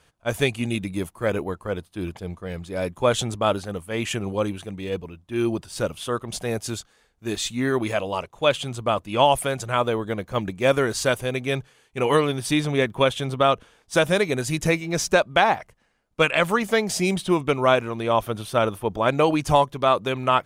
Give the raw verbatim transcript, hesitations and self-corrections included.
I think you need to give credit where credit's due to Tim Cramsey. I had questions about his innovation and what he was going to be able to do with the set of circumstances this year. We had a lot of questions about the offense and how they were going to come together as Seth Hennigan. You know, early in the season we had questions about Seth Hennigan. Is he taking a step back? But everything seems to have been righted on the offensive side of the football. I know we talked about them not